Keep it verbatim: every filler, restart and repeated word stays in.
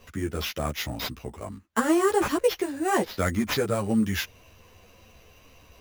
spielt das Startchancenprogramm. Ah ja, das habe ich gehört. Da geht's ja darum, die